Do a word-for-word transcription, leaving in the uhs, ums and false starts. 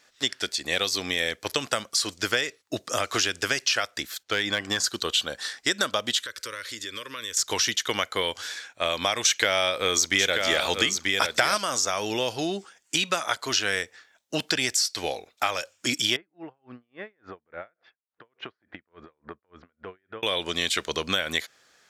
nikto ti nerozumie. Potom tam sú dve, akože dve čaty, to je inak neskutočné. Jedna babička, ktorá ide normálne s košičkom ako uh, Maruška uh, zbierať jahody zbierať a tá má za úlohu iba akože utrieť stôl. Ale jej úlohou nie je zobrať to, čo si ty povedal, povedzme dojedol alebo niečo podobné a nech